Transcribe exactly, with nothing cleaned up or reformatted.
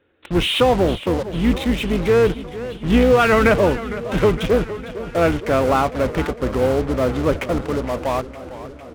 with shovels, so you two should be good. You, I don't know. And I just kind of laugh and I pick up the gold and I just like kind of put it in my pocket.